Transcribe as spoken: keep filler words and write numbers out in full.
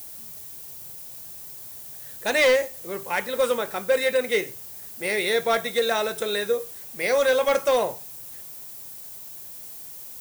కానీ ఇప్పుడు పార్టీల కోసం కంపేర్ చేయడానికి ఇది మేము ఏ పార్టీకి వెళ్ళే ఆలోచన లేదు, మేము నిలబడతాం.